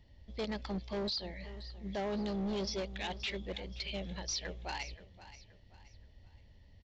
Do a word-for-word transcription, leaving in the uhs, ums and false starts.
been a composer, though no music attributed to him has survived.